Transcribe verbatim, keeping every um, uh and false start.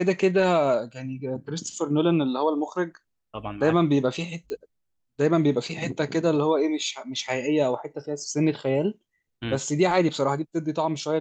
كده كده يعني كريستوفر نولان اللي هو المخرج طبعا دايما معاك. بيبقى فيه حته دايما بيبقى فيه حته كده اللي هو ايه مش مش حقيقيه او حته فيها سن الخيال. مم. بس دي عادي بصراحه، دي بتدي طعم شويه